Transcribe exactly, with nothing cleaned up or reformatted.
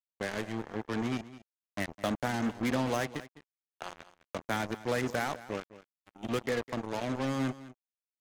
value over need. And sometimes we don't like it. Uh, sometimes it plays out, but you look at it from the long run,